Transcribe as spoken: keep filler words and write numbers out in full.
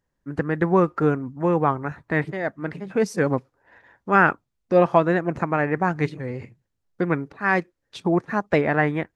มันจะไม่ได้เวอร์เกินเวอร์วังนะแต่แค่แบบมันแค่ช่วยเสริมแบบว่าตัวละครตัวเนี้ยมันทำอะไรได้บ้างเฉยๆเป็นเหมือนท่าชูท่าเตะอะไรเงี้ย